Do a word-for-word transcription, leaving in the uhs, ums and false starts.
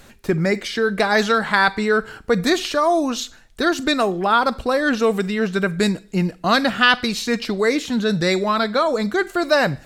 to make sure guys are happier. But this shows there's been a lot of players over the years that have been in unhappy situations and they want to go. And good for them.